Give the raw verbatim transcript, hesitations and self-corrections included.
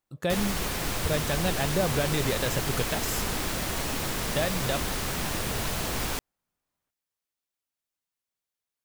kan perancangan anda berada di atas satu kertas dan dapat